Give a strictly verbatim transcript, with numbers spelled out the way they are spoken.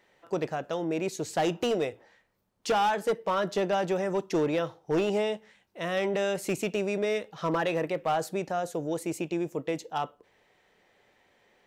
आपको दिखाता हूं मेरी सोसाइटी में चार से पांच जगह जो है वो चोरियां हुई हैं एंड सीसीटीवी में हमारे घर के पास भी था, सो वो सीसीटीवी फुटेज आप